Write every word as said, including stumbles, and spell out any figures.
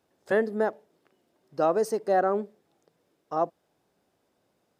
friends, मैं दावे से कह रहा हूँ, आप